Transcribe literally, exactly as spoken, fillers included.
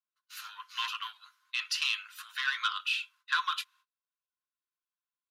for not at all, and ten for very much. How much